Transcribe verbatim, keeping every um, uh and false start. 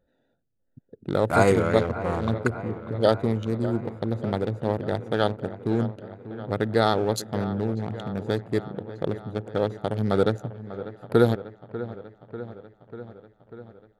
لو فكرة ايوه ايوه بقى أنا فاهمك. طفل في بقى توم جيري وبخلص المدرسة وأرجع أتفرج على الكرتون، وأرجع وأصحى من النوم عشان أذاكر وأخلص مذاكرة وأصحى أروح المدرسة. كل